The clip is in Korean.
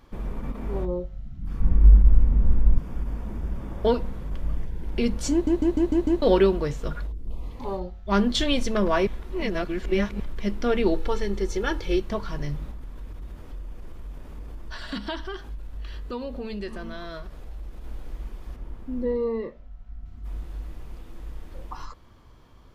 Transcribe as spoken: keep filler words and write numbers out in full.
어. 어, 이거 진짜 어려운 거 있어. 어. 완충이지만 와이파이에 나글 수야. 배터리 오 퍼센트지만 데이터 가능. 너무 고민되잖아. 근데